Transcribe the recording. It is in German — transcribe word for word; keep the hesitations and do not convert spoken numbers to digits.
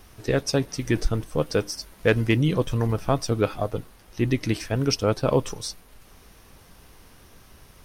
Wenn der derzeitige Trend fortsetzt, werden wir nie autonome Fahrzeuge haben, lediglich ferngesteuerte Autos.